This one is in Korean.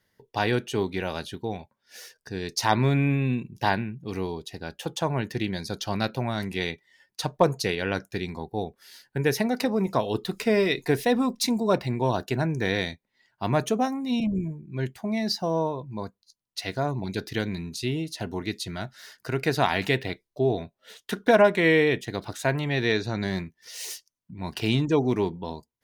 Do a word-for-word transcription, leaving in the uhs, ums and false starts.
바이오 쪽이라 가지고 그 자문단으로 제가 초청을 드리면서 전화 통화한 게 첫 번째 연락드린 거고, 근데 생각해 보니까 어떻게 그 페북 친구가 된 것 같긴 한데 아마 쪼박님을 통해서 뭐 제가 먼저 드렸는지 잘 모르겠지만 그렇게 해서 알게 됐고, 특별하게 제가 박사님에 대해서는 뭐 개인적으로 뭐